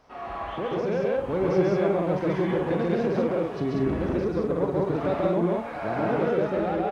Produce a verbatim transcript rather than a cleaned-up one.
Puede ser, puede ser una estación pertenece a ese deporte espectáculo, la manera de estar